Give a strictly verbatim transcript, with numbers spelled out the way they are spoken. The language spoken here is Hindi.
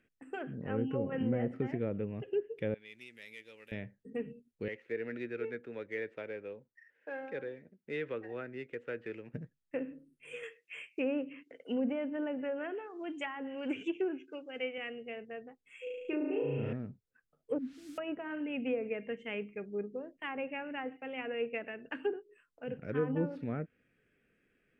अब वही तो, मुंह बन मैं इसको जाता सिखा दूंगा। है। कह रहा नहीं नहीं महंगे कपड़े हैं, कोई एक्सपेरिमेंट की जरूरत नहीं, तुम अकेले सारे दो। कह हाँ। रहे ये भगवान ये कैसा जुल्म है। ये मुझे ऐसा लगता था ना वो जानबूझ के उसको परेशान करता था, क्योंकि हाँ। उसको कोई काम नहीं दिया गया था, शाहिद कपूर को सारे काम राजपाल यादव ही कर रहा था। और अरे खाना वो उस- स्मार्ट,